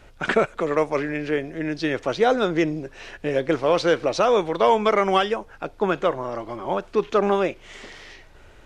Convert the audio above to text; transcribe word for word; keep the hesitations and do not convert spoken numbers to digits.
cosa no fos un insegno spaziale, ma fin eh, che il favore si deplassava e portava un berranuaglio a come torna da come, oh, tutto torna a me.